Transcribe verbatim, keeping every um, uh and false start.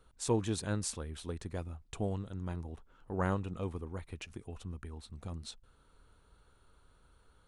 Soldiers and slaves lay together, torn and mangled, around and over the wreckage of the automobiles and guns.